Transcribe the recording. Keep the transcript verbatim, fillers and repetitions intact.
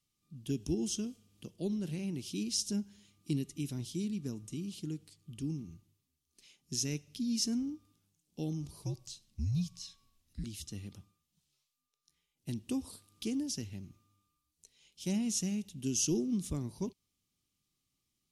de boze, de onreine geesten in het evangelie wel degelijk doen. Zij kiezen om God niet lief te hebben. En toch kennen ze hem. Gij zijt de Zoon van God.